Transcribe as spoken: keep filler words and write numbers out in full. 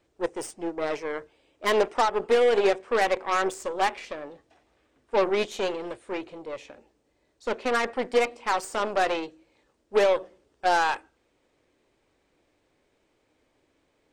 with this new measure, and the probability of paretic arm selection for reaching in the free condition. So can I predict how somebody will uh,